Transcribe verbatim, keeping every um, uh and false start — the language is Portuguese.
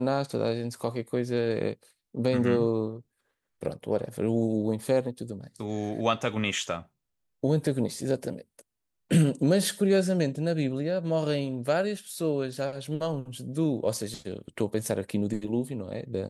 nasce, toda a gente, qualquer coisa é- vem Uhum. do. Pronto, whatever, o, o inferno e tudo mais. O, o antagonista. O antagonista, exatamente. Mas curiosamente na Bíblia morrem várias pessoas às mãos do, ou seja, eu estou a pensar aqui no dilúvio, não é? Da,